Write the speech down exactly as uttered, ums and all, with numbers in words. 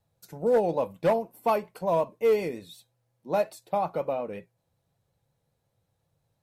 The rule of Don't Fight Club is, let's talk about it.